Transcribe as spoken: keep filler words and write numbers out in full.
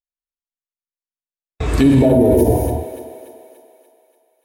Une baguette.